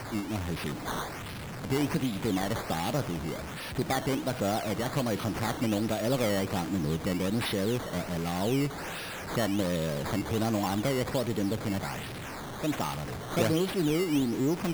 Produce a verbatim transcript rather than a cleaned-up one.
enoghalvfems. Det er ikke fordi, det er mig, der starter det her. Det er bare den, der gør, at jeg kommer i kontakt med nogen, der allerede er i gang med noget. Blandt andet Sheriff af Alawi, som, øh, som kender nogle andre. Jeg tror, det er dem, der kender dig. Sådan starter det. Så ja. mødes vi med i en øvekontor.